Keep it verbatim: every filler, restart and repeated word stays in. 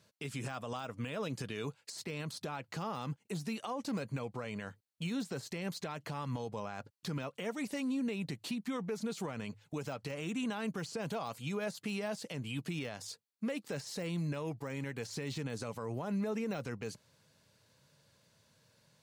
If you have a lot of mailing to do, Stamps dot com is the ultimate no-brainer. Use the Stamps dot com mobile app to mail everything you need to keep your business running with up to eighty-nine percent off U S P S and U P S. Make the same no-brainer decision as over one million other businesses.